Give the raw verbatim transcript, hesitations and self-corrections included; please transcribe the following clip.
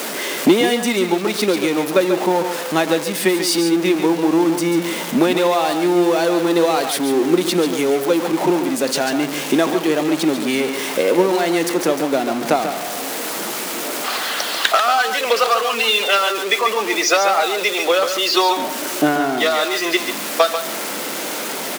niyo indirimbo muri kino gihe novuga yuko nka Daddy Face indirimbo y'umurundi mwene wanyu ari mwene wacu muri kino gihe uvuga yuko bikurumviriza cyane inakuryohera muri kino gihe buri mwanya twiko turavugana mutaka ah indirimbo z'abarundi ndiko ndumviriza ari indirimbo ya Fizo ya nizindi